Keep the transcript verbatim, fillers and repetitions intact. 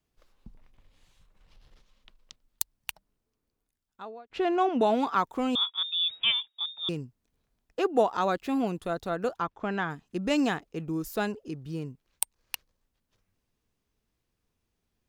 Awotwe no mbɔ ho akron Ibo awotwe ho ntoatoado akron a ibenya eduoson ebien.